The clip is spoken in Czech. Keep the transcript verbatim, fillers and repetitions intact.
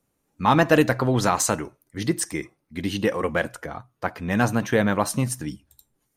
Máme tady takovou zásadu: vždycky, když jde o Robertka, tak nenaznačujeme vlastnictví.